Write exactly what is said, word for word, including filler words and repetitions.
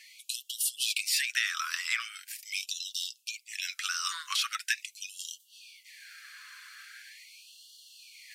en C D eller endnu mindre en eller anden plade, og så var det den, du kunne